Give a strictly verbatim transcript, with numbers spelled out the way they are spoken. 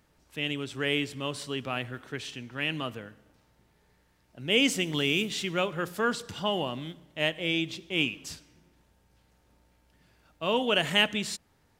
Fanny was raised mostly by her Christian grandmother. Amazingly, she wrote her first poem at age eight. Oh, what a happy